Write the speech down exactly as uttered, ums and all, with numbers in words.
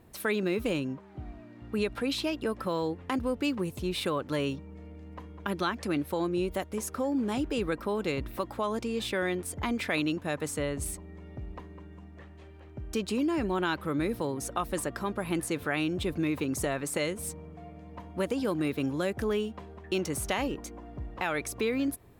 Free moving. We appreciate your call and will be with you shortly. I'd like to inform you that this call may be recorded for quality assurance and training purposes. Did you know Monarch Removals offers a comprehensive range of moving services? Whether you're moving locally, interstate, our experienced